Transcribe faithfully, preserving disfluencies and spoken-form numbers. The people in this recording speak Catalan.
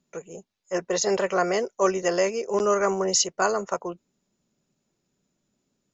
el present Reglament o li delegui un òrgan municipal amb facultats.